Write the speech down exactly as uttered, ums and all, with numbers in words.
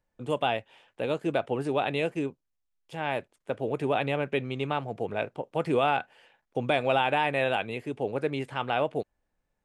ทั่วไปแต่ก็คือแบบผมรู้สึกว่าอันนี้ก็คือใช่แต่ผมก็ถือว่าอันเนี้ยมันเป็นมินิมัมของผมแล้วเพราะเพราะถือว่าผมแบ่งเวลาได้ในระดับนี้คือผมก็จะมีไทม์ไลน์ว่าผม